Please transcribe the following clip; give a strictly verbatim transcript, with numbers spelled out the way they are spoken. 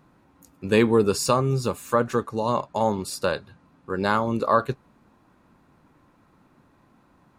They were the sons of Frederick Law Olmsted, renowned architect.